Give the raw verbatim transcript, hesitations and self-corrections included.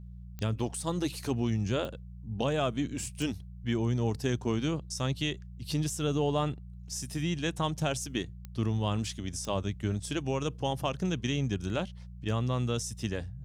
Yani doksan dakika boyunca bayağı bir üstün bir oyun ortaya koydu. Sanki ikinci sırada olan City değil de tam tersi bir durum varmış gibiydi sahadaki görüntüsüyle. Bu arada puan farkını da bire indirdiler. Bir yandan da City ile